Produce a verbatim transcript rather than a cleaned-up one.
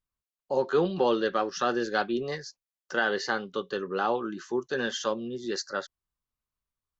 O que un vol de pausades gavines, travessant tot el blau, li furten els somnis i els traspassen.